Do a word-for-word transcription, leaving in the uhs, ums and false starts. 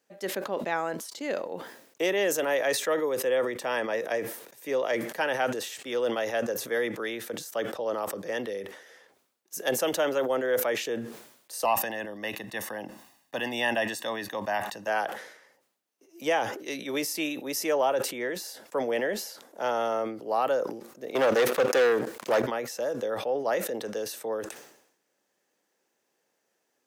difficult balance too. It is, and I, I struggle with it every time. I, I feel I kind of have this spiel in my head that's very brief, and just like pulling off a Band-Aid. And sometimes I wonder if I should soften it or make it different. But in the end, I just always go back to that. Yeah, we see we see a lot of tears from winners. Um, a lot of, you know, they've put their, like Mike said, their whole life into this for